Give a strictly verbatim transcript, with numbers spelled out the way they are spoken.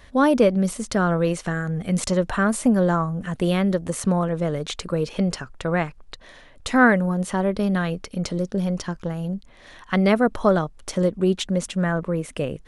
Why did Missus Dollery's van, instead of passing along at the end of the smaller village to Great Hintock direct, turn one Saturday night into Little Hintock Lane and never pull up till it reached Mister Melbury's gate?